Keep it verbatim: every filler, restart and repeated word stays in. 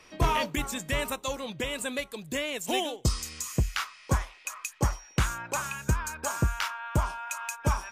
And bitches dance, I throw them bands and make them dance, nigga.